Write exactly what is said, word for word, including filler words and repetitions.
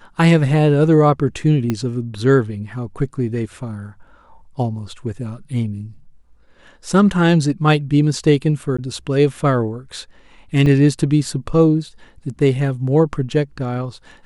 I have had other opportunities of observing how quickly they fire, almost without aiming. Sometimes it might be mistaken for a display of fireworks, and it is to be supposed that they have more projectiles